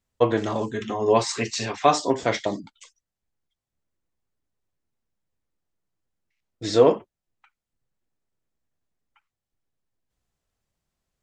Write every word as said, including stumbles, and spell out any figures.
Oh, genau, genau. Du hast es richtig erfasst und verstanden. Wieso?